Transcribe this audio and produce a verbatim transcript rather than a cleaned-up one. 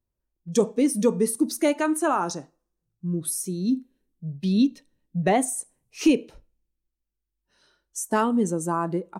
Dopis do biskupské kanceláře. Musí být bez chyb. Stál mi za zády a